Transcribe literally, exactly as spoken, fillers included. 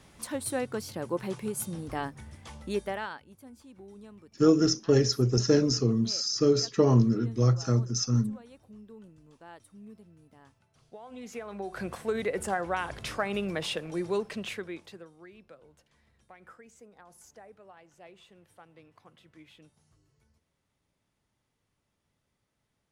철수할 것이라고 발표했습니다. 이에 따라 이천십오 년부터 Fill this place with the sandstorms so strong that it blocks out the sun. 공동 임무가 종료됩니다. While New Zealand will conclude its Iraq training mission, we will contribute to the rebuild by increasing our stabilization funding contribution.